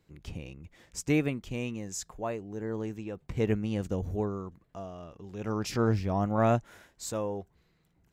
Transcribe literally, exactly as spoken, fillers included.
King. Stephen King is quite literally the epitome of the horror uh, literature genre. So